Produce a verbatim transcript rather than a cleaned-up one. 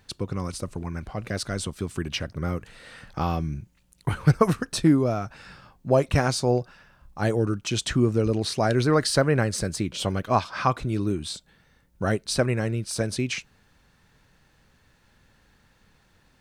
Facebook and all that stuff for One Man Podcast Guys, so feel free to check them out. Um, I went over to uh, White Castle. I ordered just two of their little sliders. They were like seventy-nine cents each. So I'm like, oh, how can you lose, right? seventy-nine cents each.